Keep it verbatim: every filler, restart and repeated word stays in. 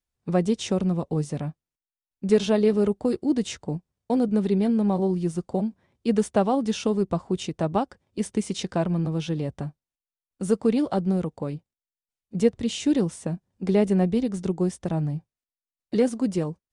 в воде Черного озера. Держа левой рукой удочку, он одновременно молол языком и доставал дешевый пахучий табак из тысячекарманного жилета. Закурил одной рукой. Дед прищурился, глядя на берег с другой стороны. Лес гудел,